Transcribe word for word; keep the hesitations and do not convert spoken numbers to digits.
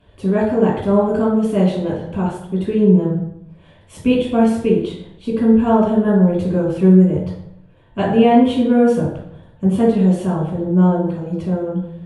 to recollect all the conversation that had passed between them. Speech by speech, she compelled her memory to go through with it. At the end she rose up and said to herself in a melancholy tone,